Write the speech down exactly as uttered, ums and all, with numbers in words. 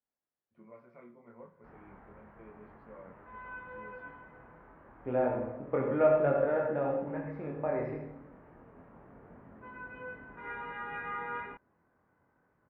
Tú no haces algo mejor, pues evidentemente eso se va a ver reflejado en tu bolsillo. Claro. Por ejemplo, la, la otra, la- una que sí me parece